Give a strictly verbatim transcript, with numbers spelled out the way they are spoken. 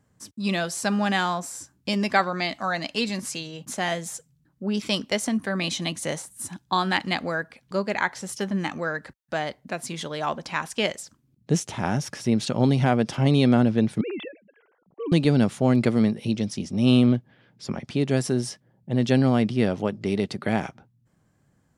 you know, someone else in the government or in the agency says, we think this information exists on that network. Go get access to the network, but that's usually all the task is. This task seems to only have a tiny amount of information, only given a foreign government agency's name, some I P addresses, and a general idea of what data to grab.